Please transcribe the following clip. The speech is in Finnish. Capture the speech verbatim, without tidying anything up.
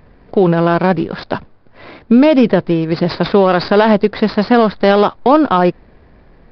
kuunnellaan radiosta. Meditatiivisessa suorassa lähetyksessä selostajalla on aika